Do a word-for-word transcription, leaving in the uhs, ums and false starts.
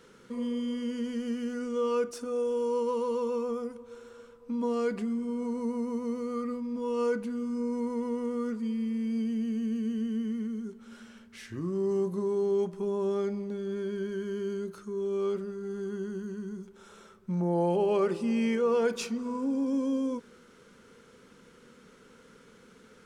Madur, maduri, shugopane kare, morhi achu.